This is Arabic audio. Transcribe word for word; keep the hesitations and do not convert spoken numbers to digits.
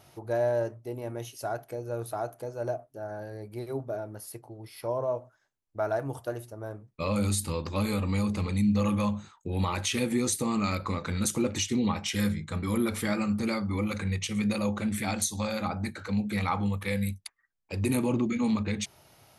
وجا الدنيا ماشي ساعات كذا وساعات كذا، لا ده جه وبقى مسكه الشارة، بقى لعيب مختلف تماما. اه يا اسطى اتغير مية وتمانين درجه. ومع تشافي يا اسطى، انا ك- كان الناس كلها بتشتمه مع تشافي، كان بيقول لك فعلا، طلع بيقول لك ان تشافي ده لو كان في عيل صغير على الدكه كان ممكن يلعبوا مكاني. الدنيا برضو بينهم ما كانتش